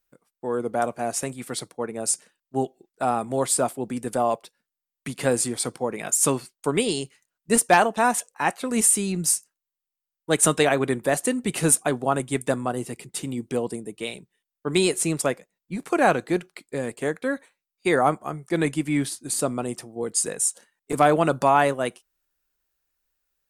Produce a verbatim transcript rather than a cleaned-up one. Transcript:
for the Battle Pass. Thank you for supporting us. We'll, uh, more stuff will be developed because you're supporting us. So for me, this Battle Pass actually seems like something I would invest in because I want to give them money to continue building the game. For me, it seems like you put out a good uh, character. Here, I'm I'm gonna give you some money towards this. If I want to buy like